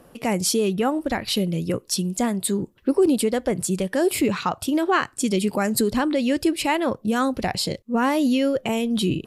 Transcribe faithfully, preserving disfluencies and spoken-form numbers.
感谢 Young Production 的友情赞助。如果你觉得本集的歌曲好听的话，记得去关注他们的 YouTube channel Young Production Y U N G